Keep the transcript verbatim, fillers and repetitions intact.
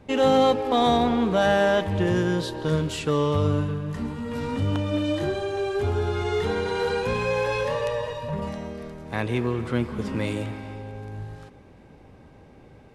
Upon that distant shore, and he will drink with me